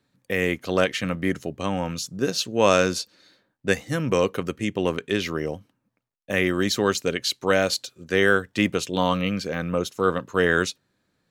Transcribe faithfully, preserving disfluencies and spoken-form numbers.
a collection of beautiful poems. This was the hymn book of the people of Israel, a resource that expressed their deepest longings and most fervent prayers.